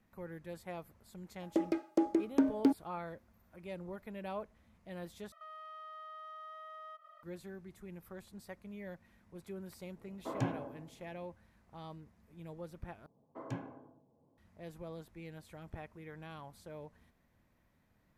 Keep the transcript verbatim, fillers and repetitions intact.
recorder does have some tension. Eight inch bolts are, again, working it out, and it's just Grizzer between the first and second year was doing the same thing to Shadow, and Shadow, um, you know, was a pack as well as being a strong pack leader now. So